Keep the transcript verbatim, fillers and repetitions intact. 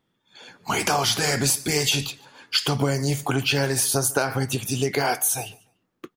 Мы должны обеспечить, чтобы они включались в состав этих делегаций.